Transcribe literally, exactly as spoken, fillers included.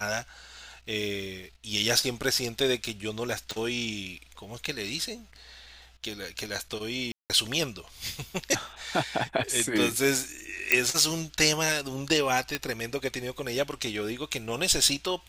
nada. Eh, y ella siempre siente de que yo no la estoy, ¿cómo es que le dicen? Que la, que la estoy resumiendo. Sí. Entonces, ese es un tema, un debate tremendo que he tenido con ella, porque yo digo que no necesito